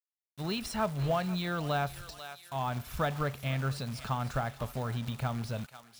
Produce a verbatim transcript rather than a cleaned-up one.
The Leafs have one year left on Frederik Andersen's contract before he becomes an